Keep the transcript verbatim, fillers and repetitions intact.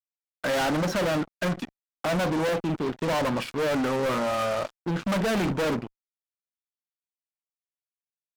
يعني مثلا انت انا دلوقتي انت قلت لي على مشروع اللي هو في مجالك برضه